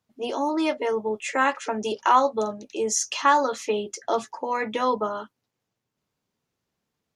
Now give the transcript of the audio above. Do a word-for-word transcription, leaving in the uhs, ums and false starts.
The only available track from the album is "Caliphate of Cordoba".